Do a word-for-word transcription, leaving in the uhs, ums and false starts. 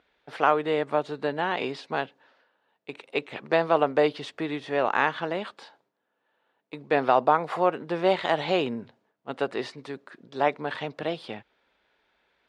een flauw idee heb wat er daarna is, maar ik, ik ben wel een beetje spiritueel aangelegd. Ik ben wel bang voor de weg erheen, want dat is natuurlijk, lijkt me geen pretje.